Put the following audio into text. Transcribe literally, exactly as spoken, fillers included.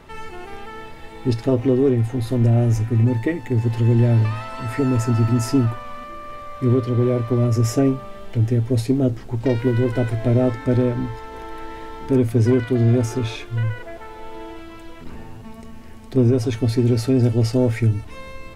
Este calculador em função da asa que eu lhe marquei, que eu vou trabalhar, o filme é cento e vinte e cinco, eu vou trabalhar com a asa cem, portanto é aproximado porque o calculador está preparado para, para fazer todas essas, todas essas considerações em relação ao filme.